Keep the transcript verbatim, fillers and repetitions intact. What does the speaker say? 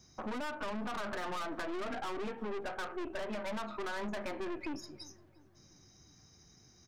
Calcula que un terratrèmol anterior hauria pogut afeblir prèviament els fonaments d'aquests edificis.